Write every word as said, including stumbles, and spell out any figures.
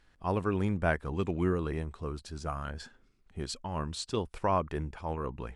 Oliver leaned back a little wearily and closed his eyes. His arm still throbbed intolerably.